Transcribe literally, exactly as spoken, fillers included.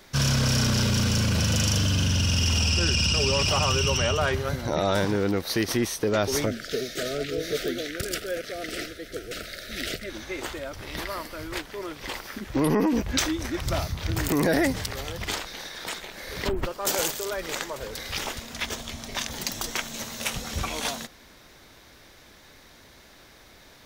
Tror jag så han vill ha med längre. Ja, nu är nog precis sist i väst. Nej. Jag trodde att han höll så länge som han höll.